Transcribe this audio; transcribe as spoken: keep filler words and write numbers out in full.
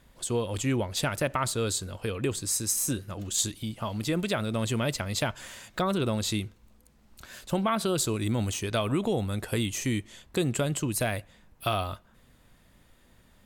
说我继续往下，在八十二十呢会有六十四四，那五十一。好，我们今天不讲这个东西，我们来讲一下刚刚这个东西。从八十二十里面我们学到，如果我们可以去更专注在呃